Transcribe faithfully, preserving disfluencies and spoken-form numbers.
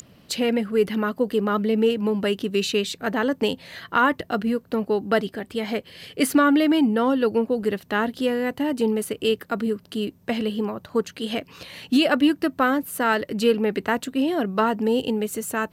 छह में हुए धमाकों के मामले में मुंबई की विशेष अदालत ने आठ अभियुक्तों को बरी कर दिया है। इस मामले में नौ लोगों को गिरफ्तार किया गया था, जिनमें से एक अभियुक्त की पहले ही मौत हो चुकी है। ये अभियुक्त पांच साल जेल में बिता चुके हैं और बाद में इनमें से सात